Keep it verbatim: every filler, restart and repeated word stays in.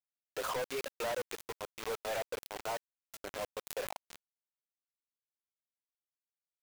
Dejó bien claro que su motivo no era personal, sino por ser.